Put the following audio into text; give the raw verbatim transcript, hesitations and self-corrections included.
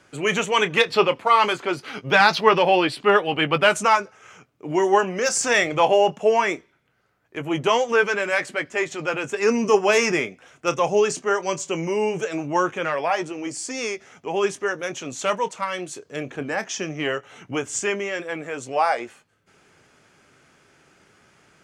We just want to get to the promise because that's where the Holy Spirit will be. But that's not, we're, we're missing the whole point. If we don't live in an expectation that it's in the waiting, that the Holy Spirit wants to move and work in our lives. And we see the Holy Spirit mentioned several times in connection here with Simeon and his life.